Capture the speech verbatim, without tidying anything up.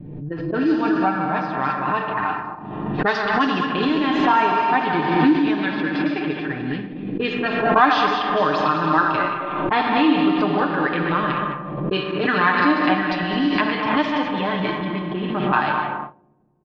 The So You Want to Run a Restaurant podcast. Trust twenty's A N S I accredited food handler certificate training is the freshest course on the market and made with the worker in mind. It's interactive, entertaining, and the test at the end is even gamified.